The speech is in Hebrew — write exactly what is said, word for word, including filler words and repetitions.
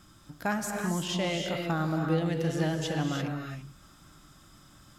קאסט כמו שככה מגבירים את הזרם של המים.